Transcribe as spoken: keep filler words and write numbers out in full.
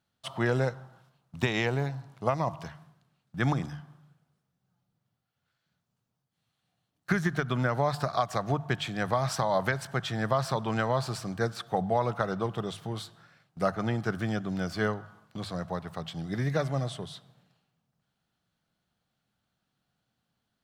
cu ele, de ele la noapte, de mâine. Câți dintre dumneavoastră ați avut pe cineva sau aveți pe cineva sau dumneavoastră sunteți cu o boală care doctorul a spus dacă nu intervine Dumnezeu, nu se mai poate face nimic. Ridicați mâna sus.